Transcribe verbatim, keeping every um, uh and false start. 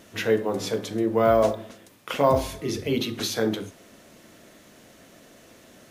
Trade once said to me, well, cloth is eighty percent of